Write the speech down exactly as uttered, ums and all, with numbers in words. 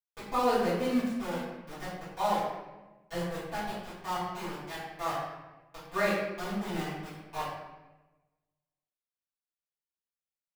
Follow the hidden source that the follow as the second to cross through the next dark, a break unconnected.